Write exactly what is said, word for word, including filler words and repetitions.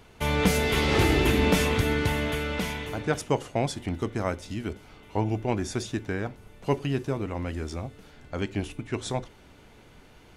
Intersport France est une coopérative regroupant des sociétaires, propriétaires de leurs magasins, avec une structure centrale.